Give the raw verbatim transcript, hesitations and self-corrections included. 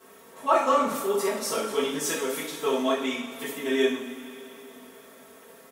Quite low for forty episodes when you consider a feature film might be fifty million